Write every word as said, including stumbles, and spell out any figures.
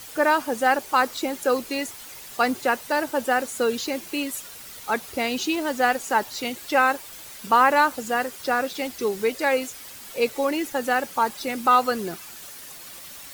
इकरा हजार पांचशें चवतीस, पंच्यात्तर हजार सयशें तीस, अठ्ठ्यांयशीं हजार सातशें चार, बारा हजार चारशें चोव्वेचाळीस, एकोणीस हजार पांचशें बावन्न.